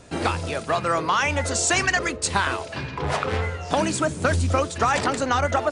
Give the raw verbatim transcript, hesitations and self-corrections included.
Got here, brother of mine. It's the same in every town. Ponies with thirsty throats, dry tongues, and not a drop of